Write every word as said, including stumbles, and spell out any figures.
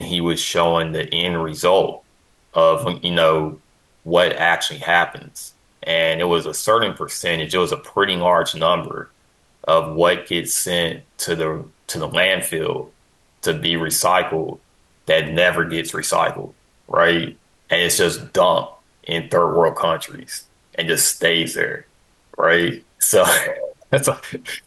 he was showing the end result of, you know, what actually happens. And it was a certain percentage, it was a pretty large number of what gets sent to the to the landfill to be recycled that never gets recycled, right? And it's just dumped in third world countries and just stays there, right? So that's a,